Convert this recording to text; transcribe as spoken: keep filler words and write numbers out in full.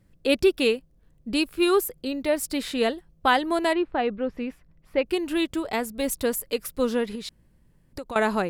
এটিকে diffuse interstitial pulmonary fibrosis secondary to asbestos exposure হিসাবে অভিহিত করা হয়।